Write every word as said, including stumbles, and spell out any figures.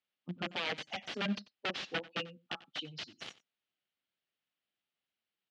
and provides excellent bushwalking opportunities.